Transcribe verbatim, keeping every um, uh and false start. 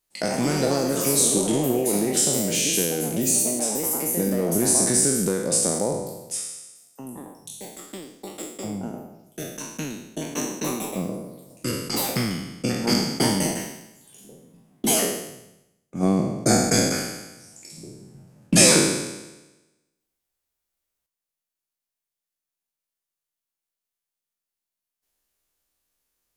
اتمنى بقى نخلص ودرو هو اللي يكسب مش بريست، لان لو بريست كسب ده يبقى استعباط.